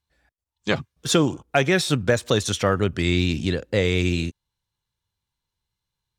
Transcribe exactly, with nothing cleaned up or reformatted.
Yeah. So I guess the best place to start would be, you know, a